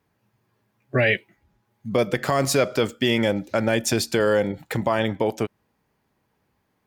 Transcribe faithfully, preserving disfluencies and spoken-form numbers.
Right. But the concept of being a, a Night Sister and combining both of